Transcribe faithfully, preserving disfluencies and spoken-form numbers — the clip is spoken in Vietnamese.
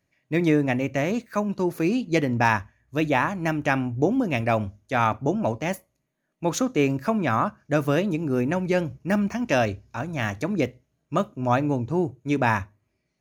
Nếu như ngành y tế không thu phí gia đình bà với giá năm trăm bốn mươi nghìn đồng cho bốn mẫu test, một số tiền không nhỏ đối với những người nông dân năm tháng trời ở nhà chống dịch, mất mọi nguồn thu như bà.